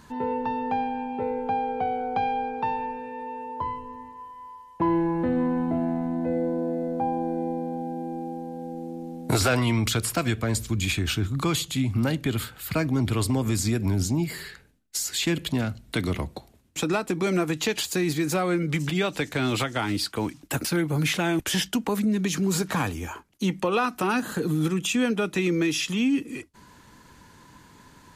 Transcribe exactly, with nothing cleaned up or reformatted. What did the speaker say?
Zanim przedstawię Państwu dzisiejszych gości, najpierw fragment rozmowy z jednym z nich z sierpnia tego roku. Przed laty byłem na wycieczce i zwiedzałem bibliotekę żagańską. Tak sobie pomyślałem, przecież tu powinny być muzykalia. I po latach wróciłem do tej myśli